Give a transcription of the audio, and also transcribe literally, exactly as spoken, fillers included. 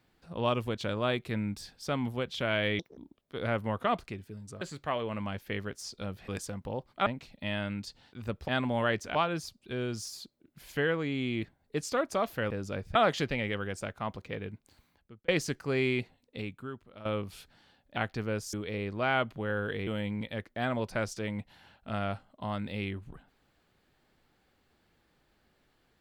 a lot of which I like, and some of which I have more complicated feelings on. This is probably one of my favorites of Haley Semple, I think. And the animal rights plot is is fairly. It starts off fairly as I think. I don't actually think it ever gets that complicated, but basically a group of activists to a lab where a, doing animal testing uh, on a